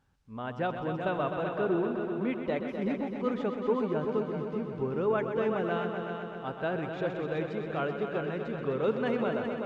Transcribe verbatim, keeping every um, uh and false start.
माझ्या फोनचा वापर करून मी टॅक्सीही बुक करू शकतो याचं किती बरं वाटतंय मला. आता रिक्षा शोधायची काळजी करण्याची गरज नाही मला.